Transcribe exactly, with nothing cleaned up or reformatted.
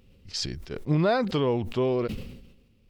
Un altro autore